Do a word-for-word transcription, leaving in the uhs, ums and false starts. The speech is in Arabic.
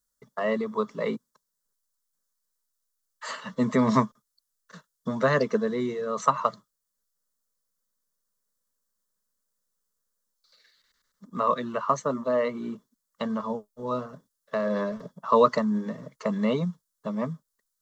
تتقالب وتلاقي. انت م- منبهرة كده ليه يا صحرا؟ ما هو اللي حصل بقى ايه، ان هو آه هو كان كان نايم. تمام.